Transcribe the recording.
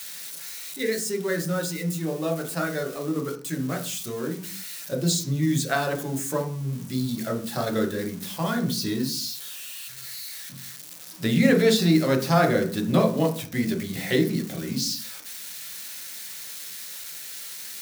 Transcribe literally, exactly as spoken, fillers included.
Yeah, that segues nicely into your Love Otago a little bit too much story. Uh, this news article from the Otago Daily Times says, the University of Otago did not want to be the behaviour police.